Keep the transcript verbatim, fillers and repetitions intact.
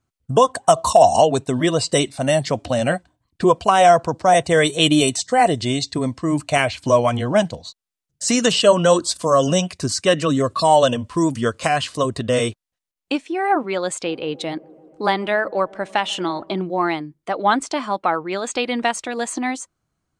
Book a call with the Real Estate Financial Planner to apply our proprietary eighty-eight strategies to improve cash flow on your rentals. See the show notes for a link to schedule your call and improve your cash flow today. If you're a real estate agent, lender, or professional in Warren that wants to help our real estate investor listeners,